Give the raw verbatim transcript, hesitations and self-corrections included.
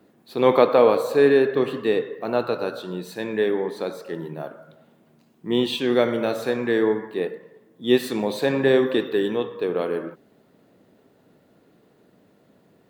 その方は聖霊と火であなたたちに洗礼をお授けになる。民衆が皆洗礼を受け、イエスも洗礼を受けて祈っておられる。